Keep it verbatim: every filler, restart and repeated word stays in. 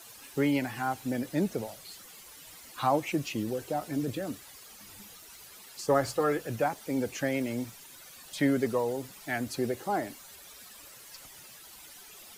three and a half minute intervals. How should she work out in the gym? So I started adapting the training to the goal and to the client.